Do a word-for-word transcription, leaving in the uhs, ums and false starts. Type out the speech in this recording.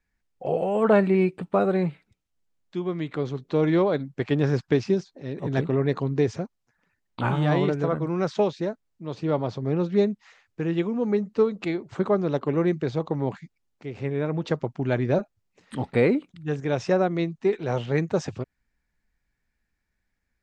Órale, qué padre. Tuve mi consultorio en pequeñas especies en, en Ok. la colonia Condesa y Ah, ahí órale, estaba con órale. una socia, nos iba más o menos bien, pero llegó un momento en que fue cuando la colonia empezó como ge- que generar mucha popularidad. Ok. Desgraciadamente las rentas se fueron